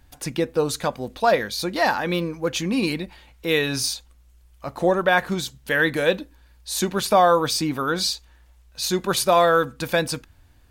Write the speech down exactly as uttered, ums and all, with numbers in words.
to get those couple of players. So yeah, I mean, what you need is a quarterback who's very good, superstar receivers, superstar defensive